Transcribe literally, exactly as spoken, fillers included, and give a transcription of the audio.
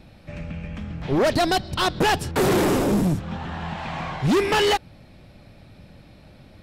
ወደ መጣበት ይመለስ